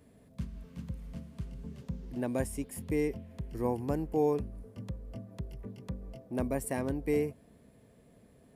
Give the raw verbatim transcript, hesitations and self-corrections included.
number six पे Roman Paul, number seven पे